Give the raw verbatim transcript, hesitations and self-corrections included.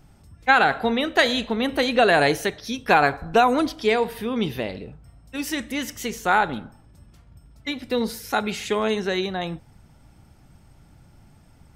Cara, comenta aí, comenta aí, galera. Isso aqui, cara, da onde que é o filme, velho? Tenho certeza que vocês sabem. Sempre tem uns sabichões aí na...